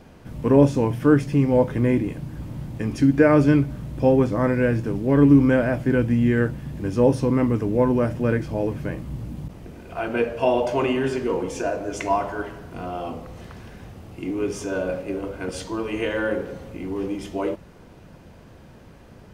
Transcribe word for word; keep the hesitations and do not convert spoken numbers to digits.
but also a first-team All-Canadian. In two thousand, Paul was honored as the Waterloo Male Athlete of the Year and is also a member of the Waterloo Athletics Hall of Fame. I met Paul twenty years ago. We sat in this locker. Um, he was, uh, you know, had squirrely hair, and he wore these white